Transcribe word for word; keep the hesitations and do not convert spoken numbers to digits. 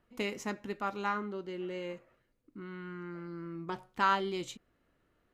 sempre parlando delle mh, battaglie